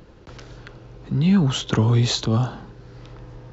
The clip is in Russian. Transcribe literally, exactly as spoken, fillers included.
неустройство